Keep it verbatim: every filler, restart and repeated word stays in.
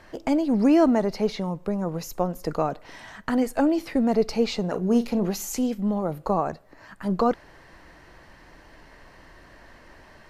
Any real meditation will bring a response to God. And it's only through meditation that we can receive more of God. And God